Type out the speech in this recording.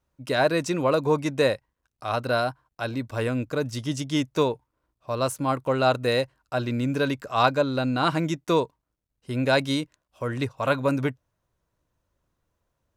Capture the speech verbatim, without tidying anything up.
ಗ್ಯಾರೇಜಿನ್ ಒಳಗ್ ಹೋಗಿದ್ದೆ ಆದ್ರ ಅಲ್ಲಿ ಭಯಂಕ್ರ ಜಿಗಿಜಿಗಿ ಇತ್ತು, ಹೊಲಸ್ ಮಾಡ್ಕೊಳ್ಳಾರ್ದೆ ಅಲ್ಲಿ ನಿಂದ್ರಲಿಕ್ ಆಗಲ್ಲನ್ನ ಹಂಗಿತ್ತು, ಹಿಂಗಾಗಿ ಹೊಳ್ಳಿ ಹೊರಗ್ ಬಂದ್ಬಿಟ್.